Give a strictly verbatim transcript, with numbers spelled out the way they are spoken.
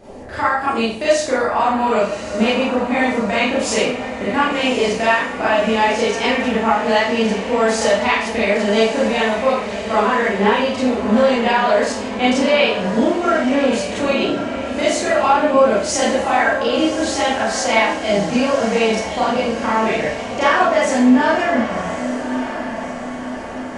Car company Fisker Automotive may be preparing for bankruptcy. The company is backed by the United States Energy Department. That means, of course, uh, taxpayers, and they could be on the hook for one hundred ninety-two million dollars. And today, Bloomberg News tweeting, Fisker Automotive said to fire eighty percent of staff as deal evades plug-in car maker. Donald, that's another